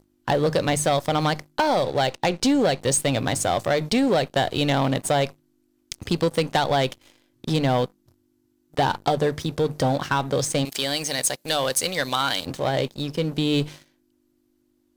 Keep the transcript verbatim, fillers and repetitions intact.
I look at myself and I'm like, oh, like I do like this thing of myself, or I do like that, you know, and it's like, people think that like, you know, that other people don't have those same feelings. And it's like, no, it's in your mind. Like you can be